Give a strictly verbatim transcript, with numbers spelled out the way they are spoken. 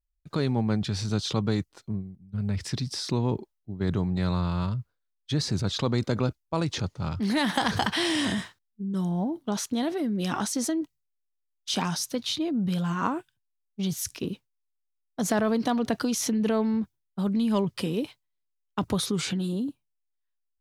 takový moment, že jsi začala být, nechci říct slovo uvědomělá, že jsi začala být takhle paličatá? No, vlastně nevím. Já asi jsem částečně byla vždycky. A zároveň tam byl takový syndrom hodný holky a poslušný.